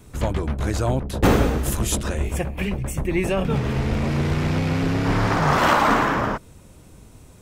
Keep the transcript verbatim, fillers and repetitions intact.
Fandom présente Frustré. Ça te plaît d'exciter les hommes?